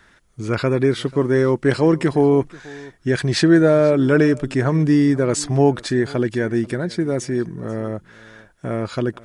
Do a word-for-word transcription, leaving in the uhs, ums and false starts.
زخه ډیر شکر دی. او پیښور کې خو یخني شوی دا لړې پکې هم دي، دغه سموک چې خلک یادوي کنه چې داسې خلک